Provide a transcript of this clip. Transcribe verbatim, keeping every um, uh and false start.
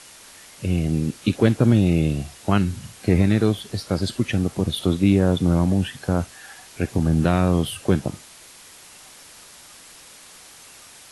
Eh, y cuéntame, Juan, ¿qué géneros estás escuchando por estos días? ¿Nueva música? ¿Recomendados? Cuéntame.